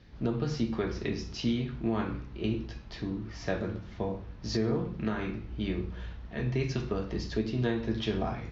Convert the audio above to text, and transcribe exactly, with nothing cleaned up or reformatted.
Number sequence is T one eight two seven four zero nine U and date of birth is twenty-ninth of July